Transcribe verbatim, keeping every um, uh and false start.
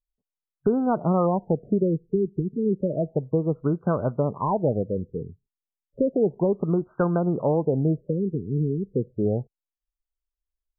Being at N R F for two days straight definitely felt like the biggest retail event I've ever been to. Of course, it was great to meet so many old and new friends at N R F this year.